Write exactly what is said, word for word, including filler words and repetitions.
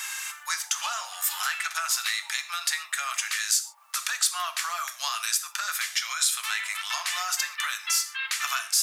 With twelve high-capacity pigmenting cartridges, the PicSmart Pro one is the perfect choice for making long-lasting prints of